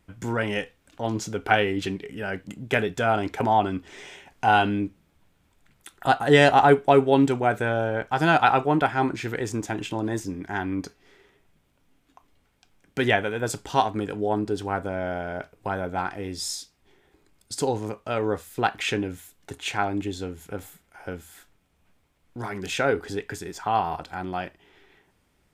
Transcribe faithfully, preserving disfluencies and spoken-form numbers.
bring it onto the page and, you know, get it done and come on. And um, I, yeah, I, I wonder whether, I don't know, I wonder how much of it is intentional and isn't. And, but yeah, there's a part of me that wonders whether, whether that is sort of a reflection of the challenges of, of, of writing the show, because it, because it's hard. And like,